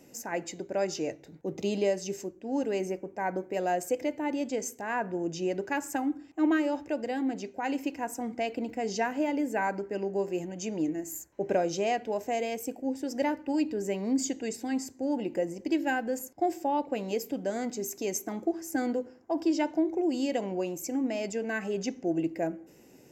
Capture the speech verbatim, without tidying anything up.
site do projeto. O Trilhas de Futuro, executado pela Secretaria de Estado de Educação, é o maior programa de qualificação técnica já realizado pelo governo de Minas. O projeto oferece cursos gratuitos em instituições públicas e privadas, com foco em estudantes que estão cursando ou que já concluíram o ensino médio na rede pública.